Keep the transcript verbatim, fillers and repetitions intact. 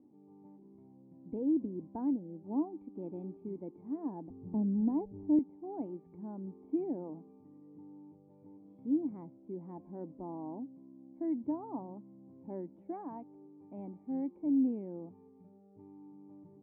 Baby Bunny won't get into the tub unless her toys come too. She has to have her ball, her doll, her truck, and her canoe.